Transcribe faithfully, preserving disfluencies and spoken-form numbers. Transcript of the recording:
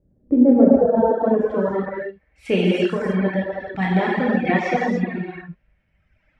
ഇതിൻ്റെ മധ്യഭാഗത്തുള്ള സ്റ്റോറുകൾ സെയിൽസ് കുറയുന്നത് വല്ലാത്ത നിരാശ തന്നെയാണ്.